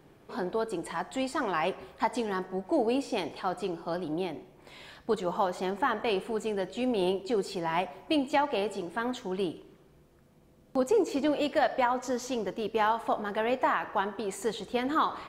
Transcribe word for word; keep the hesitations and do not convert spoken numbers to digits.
很多警察追上来，他竟然不顾危险跳进河里面。不久后，嫌犯被附近的居民救起来，并交给警方处理。附近其中一个标志性的地标 Fort Margarita 关闭四十天后，